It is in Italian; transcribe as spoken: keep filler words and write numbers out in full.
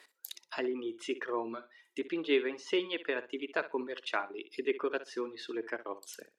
Agli inizi Chrome dipingeva insegne per attività commerciali e decorazioni sulle carrozze.